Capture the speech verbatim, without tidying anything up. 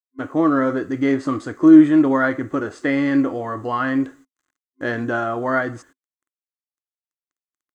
a corner of it that gave some seclusion to where I could put a stand or a blind, and uh, where I'd